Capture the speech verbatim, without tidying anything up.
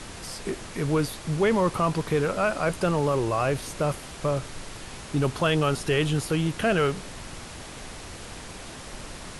it, it was way more complicated. I, I've done a lot of live stuff, uh, you know, playing on stage, and so you kind of